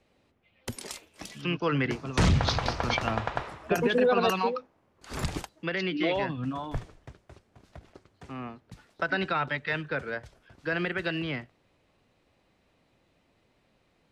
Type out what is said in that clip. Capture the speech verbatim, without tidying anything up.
सुन call मेरी कर दिया ट्रिपल वाला नॉक मेरे नीचे एक है। नो हां पता नहीं कहां पे कैंप कर रहा है। गन मेरे पे गन नहीं है।